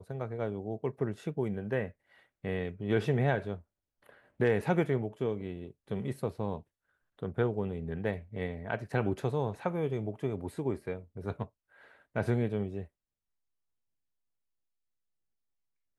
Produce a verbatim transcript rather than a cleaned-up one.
생각해 가지고 골프를 치고 있는데, 예, 열심히 해야죠. 네, 사교적인 목적이 좀 있어서 좀 배우고는 있는데, 예, 아직 잘 못 쳐서 사교적인 목적에 못 쓰고 있어요. 그래서 나중에 좀 이제,